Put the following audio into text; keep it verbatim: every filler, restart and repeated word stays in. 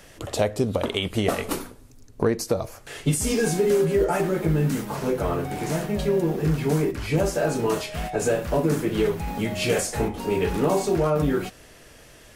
Protected by A P A. Great stuff. You see this video here, I'd recommend you click on it because I think you will enjoy it just as much as that other video you just completed. And also while you're